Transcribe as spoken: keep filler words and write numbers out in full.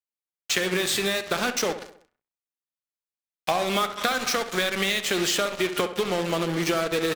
çevresine daha çok almaktan çok vermeye çalışan bir toplum olmanın mücadelesi